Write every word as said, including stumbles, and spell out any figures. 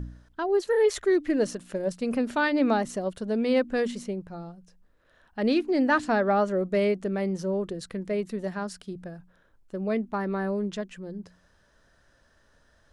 I was very scrupulous at first in confining myself to the mere purchasing part, and even in that I rather obeyed the men's orders conveyed through the housekeeper than went by my own judgment.